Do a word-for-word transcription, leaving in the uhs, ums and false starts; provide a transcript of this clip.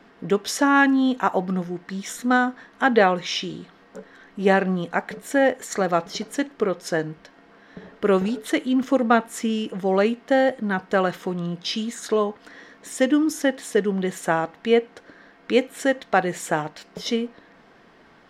dopsání a obnovu písma a další. Jarní akce sleva třicet procent. Pro více informací volejte na telefonní číslo sedm set sedmdesát pět pět set padesát tři